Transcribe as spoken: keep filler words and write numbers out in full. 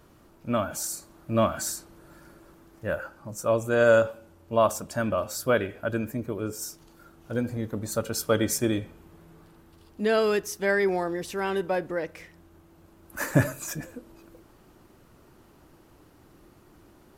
Nice, nice. Yeah, I was, I was there last September. Sweaty. I didn't think it was. I didn't think it could be such a sweaty city. No, it's very warm. You're surrounded by brick.